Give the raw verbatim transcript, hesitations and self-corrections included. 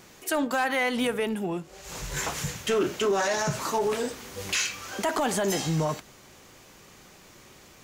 Så hun gør, det er lige at vende hovedet. Du, du har haft kone? Der går sådan lidt mop.